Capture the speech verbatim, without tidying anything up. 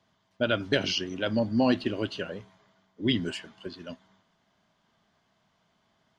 Madame Berger, l'amendement est-il retiré ? Oui, monsieur le président.